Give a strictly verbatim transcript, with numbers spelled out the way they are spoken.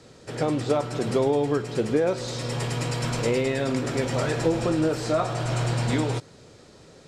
Comes up to go over to this, and if I open this up, you'll